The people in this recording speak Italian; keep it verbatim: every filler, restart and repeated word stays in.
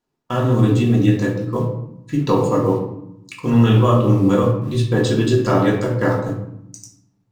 Hanno un regime dietetico fitofago, con un elevato numero di specie vegetali attaccate.